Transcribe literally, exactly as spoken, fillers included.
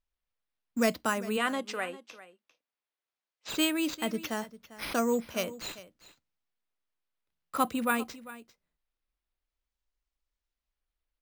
Read by Read Rihanna by Drake. Drake. Series, Series editor, editor Thurl Pitts. Pitts. Copyright, Copyright